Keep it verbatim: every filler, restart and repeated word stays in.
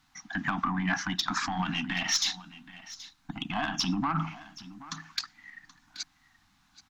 and help elite athletes perform at their best. There you go, that's a good one. That's a good one.